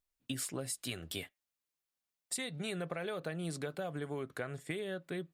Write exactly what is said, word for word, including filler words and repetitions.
и сластинки. Все дни напролет они изготавливают конфеты,